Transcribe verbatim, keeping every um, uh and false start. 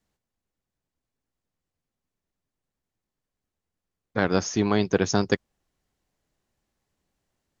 La verdad sí, muy interesante.